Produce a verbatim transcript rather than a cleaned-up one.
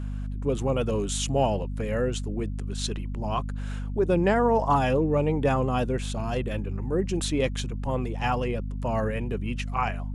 It was one of those small affairs the width of a city block, with a narrow aisle running down either side and an emergency exit upon the alley at the far end of each aisle.